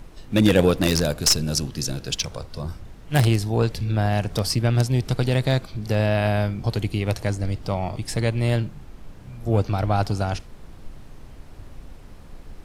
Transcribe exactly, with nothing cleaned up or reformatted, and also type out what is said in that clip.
Mennyire volt nehéz elköszönni az U tizenötös csapattól? Nehéz volt, mert a szívemhez nőttek a gyerekek, de hatodik évet kezdem itt a X-Szegednél. Volt már változás.